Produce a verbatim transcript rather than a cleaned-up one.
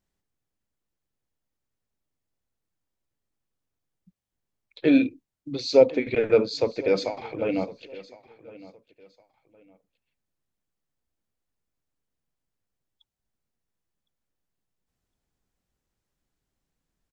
ال... بالظبط كده، بالظبط كده، صح، الله ينور.